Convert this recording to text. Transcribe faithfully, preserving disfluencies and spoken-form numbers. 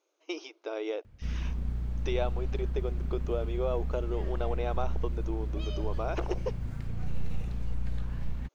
Y todavía te ibas muy triste con, con tus amigos a buscar una moneda más donde tu, donde tu mamá.